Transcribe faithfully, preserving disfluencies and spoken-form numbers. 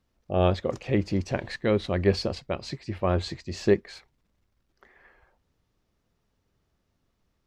Uh, it's got a K T tax code, so I guess that's about sixty-five, sixty-six.